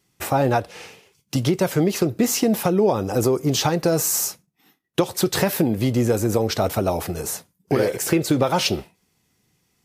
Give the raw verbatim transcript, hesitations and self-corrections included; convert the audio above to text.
gefallen hat, die geht da für mich so ein bisschen verloren. Also ihn scheint das doch zu treffen, wie dieser Saisonstart verlaufen ist. Oder ja. extrem zu überraschen.